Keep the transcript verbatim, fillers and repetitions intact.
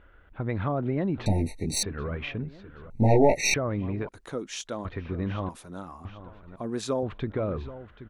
Having hardly any time for consideration, my watch showing me that the coach started within half an hour, I resolved to go,